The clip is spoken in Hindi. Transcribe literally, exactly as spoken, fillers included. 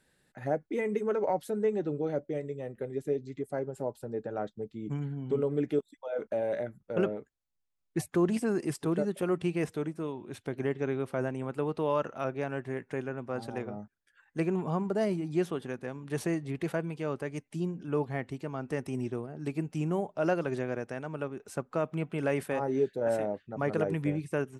हैप्पी एंडिंग मतलब ऑप्शन देंगे तुमको हैप्पी एंडिंग एंड करने, जैसे जीटी फाइव में सब ऑप्शन देते हैं लास्ट में कि हम्म तुम लोग मिलके उसी को मतलब स्टोरी से स्टोरी तो चलो ठीक है, स्टोरी तो स्पेकुलेट करने का फायदा नहीं है, मतलब वो तो और आगे आने ट्रे, ट्रेलर में पता चलेगा। हाँ लेकिन हम बताएं ये, ये सोच रहे थे हम, जैसे जी टी फाइव में क्या होता है कि तीन लोग हैं, ठीक है मानते हैं तीन हीरो हैं, लेकिन तीनों अलग अलग जगह रहता है ना, मतलब सबका अपनी अपनी लाइफ है। हाँ ये तो है, जैसे अपना अपना माइकल अपनी लाइफ है। बीवी के साथ